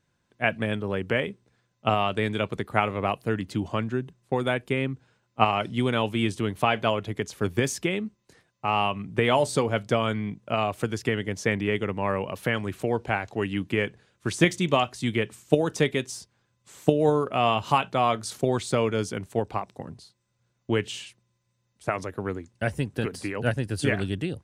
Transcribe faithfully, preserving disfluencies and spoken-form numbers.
at Mandalay Bay. Uh, they ended up with a crowd of about thirty-two hundred for that game. Uh, U N L V is doing five dollar tickets for this game. Um, they also have done, uh, for this game against San Diego tomorrow, a family four-pack where you get, for sixty bucks, you get four tickets, four uh, hot dogs, four sodas, and four popcorns, which sounds like a really I think that's, good deal. I think that's a yeah. really good deal.